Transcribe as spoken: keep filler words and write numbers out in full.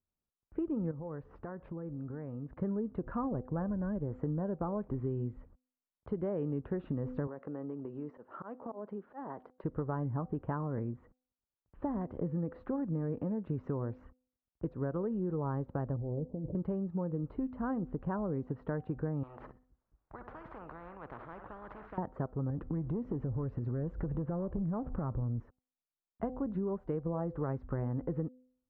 Feeding your horse starch-laden grains can lead to colic, laminitis, and metabolic disease. Today, nutritionists are recommending the use of high-quality fat to provide healthy calories. Fat is an extraordinary energy source. It's readily utilized by the horse and contains more than two times the calories of starchy grains. Replacing grain with a high-quality fat supplement reduces a horse's risk of developing health problems. EquiJewel Stabilized Rice Bran is an